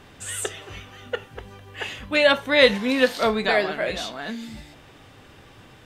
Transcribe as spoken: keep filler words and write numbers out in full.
Wait, a fridge. We need a. Oh, we got one. We got one.